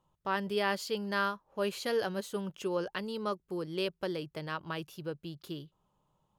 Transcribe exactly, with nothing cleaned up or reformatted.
ꯄꯥꯟꯗ꯭ꯌꯥꯁꯤꯡꯅ ꯍꯣꯏꯁꯜ ꯑꯃꯁꯨꯡ ꯆꯣꯜ ꯑꯅꯤꯃꯛꯄꯨ ꯂꯦꯞꯄ ꯂꯩꯇꯅ ꯃꯥꯏꯊꯤꯕ ꯄꯤꯈꯤ꯫